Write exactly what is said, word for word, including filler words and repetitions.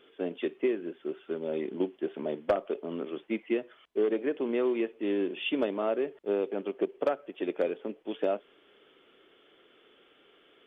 să înceteze, să se mai lupte, să mai bată în justiție. Regretul meu este și mai mare, pentru că practicile care sunt puse astăzi